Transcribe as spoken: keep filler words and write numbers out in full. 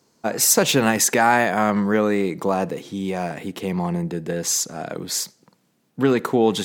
Uh, such a nice guy. I'm really glad that he uh, he came on and did this. Uh, it was really cool just